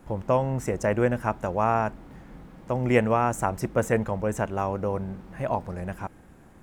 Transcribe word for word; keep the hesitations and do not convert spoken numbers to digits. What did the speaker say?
ผมต้องเสียใจด้วยนะครับแต่ว่าต้องเรียนว่า สามสิบเปอร์เซ็นต์ ของบริษัทเราโดนให้ออกหมดเลยนะครับ